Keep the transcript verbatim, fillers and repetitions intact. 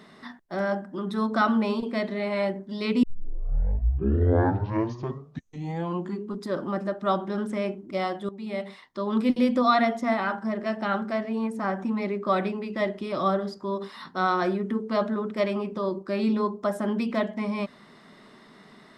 अ, जो काम नहीं कर रहे हैं, लेडीज रह सकती हैं, उनकी कुछ मतलब प्रॉब्लम्स है क्या जो भी है, तो उनके लिए तो और अच्छा है। आप घर का काम कर रही हैं, साथ ही में रिकॉर्डिंग भी करके और उसको यूट्यूब पे अपलोड करेंगी तो कई लोग पसंद भी करते हैं।